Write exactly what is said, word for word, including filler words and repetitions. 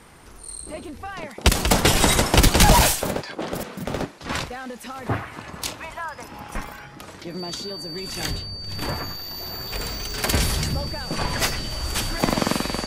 Taking fire. Down to target. Reloading. Give my shields a recharge. Smoke out.